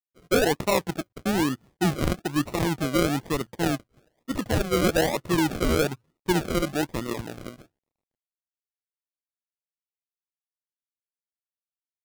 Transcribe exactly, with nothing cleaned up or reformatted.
or a competent team is actively trying to win instead of tank, it depends on the ball pretty sad, pretty sad goaltender on the hand.